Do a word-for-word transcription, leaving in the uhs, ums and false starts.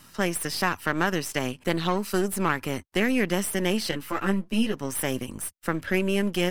place to shop for Mother's Day, then Whole Foods Market. They're your destination for unbeatable savings. From premium gifts